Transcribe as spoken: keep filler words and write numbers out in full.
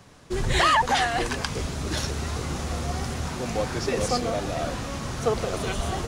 Con botte si va sulla live. Sotto la